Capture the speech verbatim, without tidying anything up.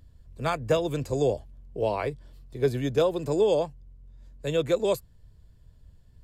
Do not delve into law. Why? Because if you delve into law, then you'll get lost.